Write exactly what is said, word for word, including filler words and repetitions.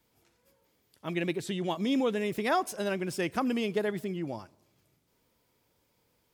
I'm going to make it so you want me more than anything else, and then I'm going to say, come to me and get everything you want.